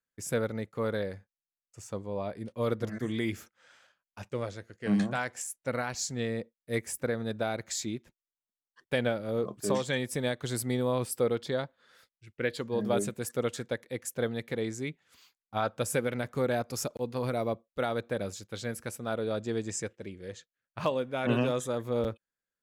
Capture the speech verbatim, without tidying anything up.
Severnej Kóree. To sa volá In Order to Live. A to máš ako keby uh-huh. tak strašne extrémne dark shit. Ten uh, okay. Solženicyn je akože z minulého storočia, že prečo bolo uh-huh. dvadsiate storočie tak extrémne crazy. A tá Severná Kórea, to sa odohráva práve teraz, že tá ženská sa narodila deväťdesiattri, vieš. Ale narodila uh-huh. sa v